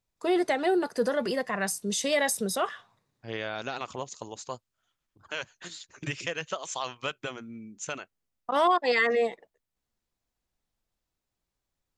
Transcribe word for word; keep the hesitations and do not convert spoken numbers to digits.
كل اللي تعمله انك تدرب ايدك على الرسم، مش هي رسم صح؟ هي لا، انا خلاص خلصتها. دي كانت اصعب مادة من سنة. اه يعني